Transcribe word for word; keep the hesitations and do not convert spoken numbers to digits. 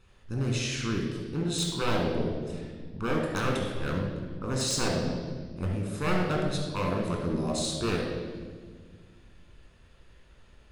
Then a shriek, indescribable, broke out of him of a sudden, and he flung up his arms like a lost spirit.